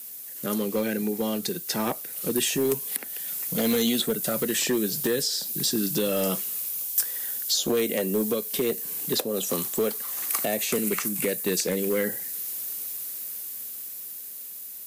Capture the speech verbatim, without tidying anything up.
Now I'm going to go ahead and move on to the top of the shoe. What I'm going to use for the top of the shoe is this. This is the Suede and Nubuck kit. This one is from Foot Action, but you can get this anywhere.